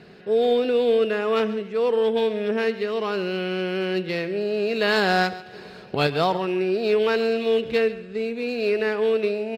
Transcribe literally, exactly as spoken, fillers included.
يقولون واهجرهم هجرا جميلا وذرني والمكذبين أولي